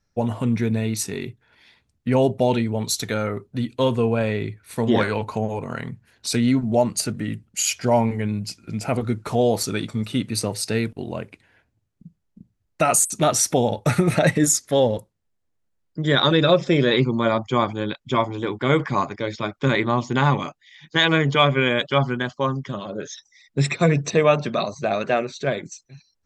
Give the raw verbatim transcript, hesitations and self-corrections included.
one hundred eighty, your body wants to go the other way from what Yeah. you're cornering. So you want to be strong and and have a good core so that you can keep yourself stable. Like that's that's sport. That is sport. Yeah, I mean, I feel it even when I'm driving a driving a little go-kart that goes like thirty miles an hour, let alone driving a driving an F one car that's that's going two hundred miles an hour down the straight.